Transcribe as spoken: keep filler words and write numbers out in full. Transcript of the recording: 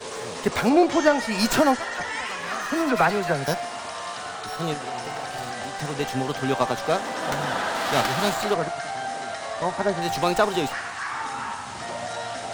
방문 포장시 이천 원 손님들 많이 오잖아요. 손님 밑으로 내 주먹으로 돌려 깎아줄까? 야, 그 화장실 찔러가지고 어? 화장실에 주방이 짜부러져 있어.